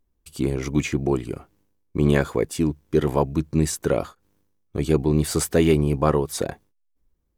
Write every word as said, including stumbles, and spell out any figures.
жгучей болью. Меня охватил первобытный страх, но я был не в состоянии бороться.